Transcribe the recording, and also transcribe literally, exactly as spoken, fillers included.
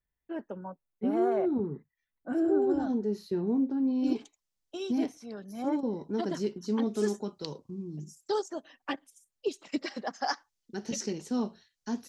と思って、うん、そうなんですよ、本当にいいですよね。そうなんかじ地元のこと、うん、そうそう、暑いしてたらまあ確かにそう、暑